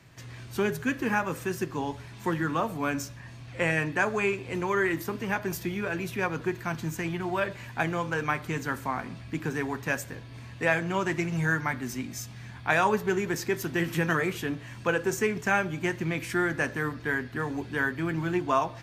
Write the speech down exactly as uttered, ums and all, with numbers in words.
So it's good to have a physical for your loved ones. And that way, in order, if something happens to you, at least you have a good conscience saying, you know what, I know that my kids are fine because they were tested. I know that they didn't inherit my disease. I always believe it skips a generation, but at the same time, you get to make sure that they're, they're, they're, they're doing really well.